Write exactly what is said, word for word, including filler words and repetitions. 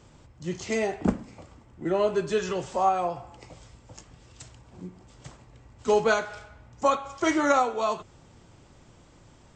you can't, we don't have the digital file. Go back, fuck, figure it out, Welk.